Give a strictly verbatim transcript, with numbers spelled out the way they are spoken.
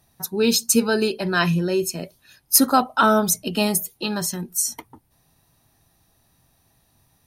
which Tivoli annihilated, took up arms against Innocent.